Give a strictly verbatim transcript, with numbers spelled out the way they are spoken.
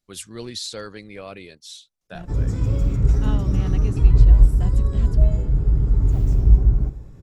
was really serving the audience that way. Oh man, that gives me chills. That's that's